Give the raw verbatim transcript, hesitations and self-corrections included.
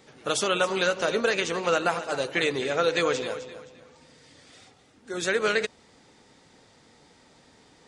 رسول الله موږ له تعلیم راکې چې موږ د الله حق ادا کړی نه هغه د دې وجه نه کوي.